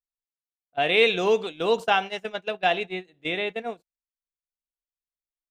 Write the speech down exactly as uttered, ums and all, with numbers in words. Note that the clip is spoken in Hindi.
अरे लोग लोग सामने से मतलब गाली दे दे रहे थे ना।